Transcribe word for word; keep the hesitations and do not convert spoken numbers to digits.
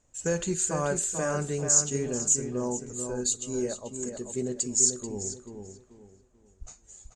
thirty-five founding students enrolled the first year of the Divinity School.